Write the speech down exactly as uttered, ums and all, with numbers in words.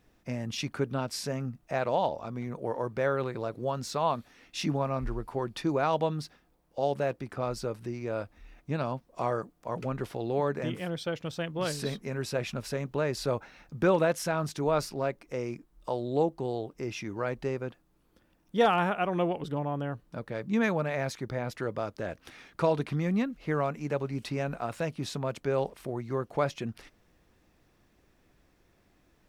and she could not sing at all. I mean, or, or barely like one song. She went on to record two albums, all that because of the, uh, you know, our our wonderful Lord. The and intercession of Saint Blaise. Saint, intercession of Saint Blaise. So, Bill, that sounds to us like a, a local issue, right, David? Yeah, I, I don't know what was going on there. Okay. You may want to ask your pastor about that. Call to Communion here on E W T N. Uh, thank you so much, Bill, for your question.